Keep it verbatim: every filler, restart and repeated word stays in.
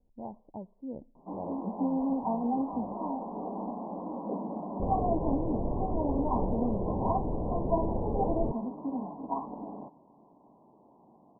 Yes, I see it.